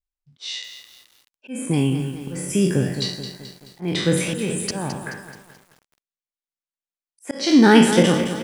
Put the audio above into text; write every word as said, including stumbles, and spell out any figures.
His name was Sigurd, and it was his dog. Such a nice little